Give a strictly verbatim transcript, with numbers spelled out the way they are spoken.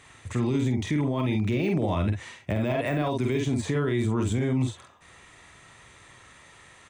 after losing two to one in Game one, and that N L Division Series resumes